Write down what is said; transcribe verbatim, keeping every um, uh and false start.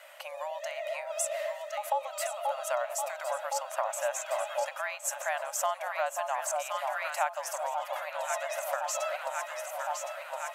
role debuts. We'll follow two of those artists through the rehearsal process. The great soprano Sondra Radvanovsky, who tackles the role of Queen Elizabeth the First.